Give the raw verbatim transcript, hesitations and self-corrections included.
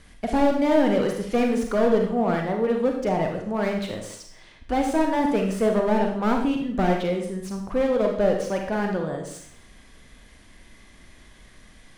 If I had known it was the famous golden horn, I would have looked at it with more interest. But I saw nothing save a lot of moth-eaten barges and some queer little boats like gondolas.